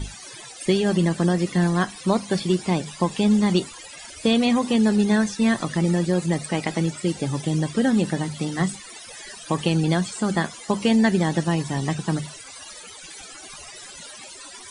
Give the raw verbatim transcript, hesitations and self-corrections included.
水曜日のこの時間はもっと知りたい保険ナビ。生命保険の見直しやお金の上手な使い方について保険のプロに伺っています。保険見直し相談、保険ナビのアドバイザー中亀。